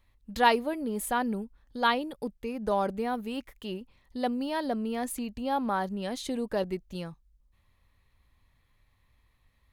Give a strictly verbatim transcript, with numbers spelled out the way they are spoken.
Driver ਨੇ ਸਾਨੂੰ line ਉਤੇ ਦੌੜਦਿਆਂ ਵੇਖ ਕੇ ਲੰਮੀਆਂ ਲੰਮੀਆਂ ਸੀਟੀਆਂ ਮਾਰਨੀਆਂ ਸ਼ੁਰੂ ਕਰ ਦਿੱਤੀਆਂ.